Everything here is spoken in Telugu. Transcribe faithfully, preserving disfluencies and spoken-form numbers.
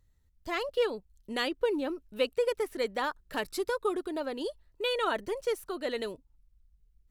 థాంక్యూ. నైపుణ్యం, వ్యక్తిగత శ్రద్ధ, ఖర్చుతో కూడుకున్నవని నేను అర్థం చేసుకోగలను.